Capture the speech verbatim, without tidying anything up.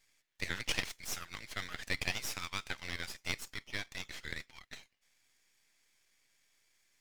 Die Handschriftensammlung vermachte Grieshaber der Universitätsbibliothek Fredeburg.